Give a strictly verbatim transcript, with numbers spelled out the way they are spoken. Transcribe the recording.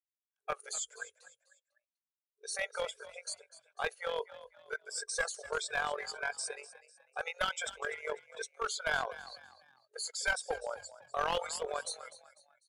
of the street. The same goes for Kingston. I feel that the successful personalities in that city, I mean, not just radio, just personalities, the successful ones are always the ones who